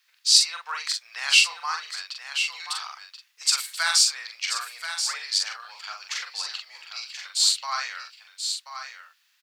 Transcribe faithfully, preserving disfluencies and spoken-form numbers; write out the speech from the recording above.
Cedar Breaks National Monument in Utah. It's a fascinating journey and a great example of how the triple A community can inspire.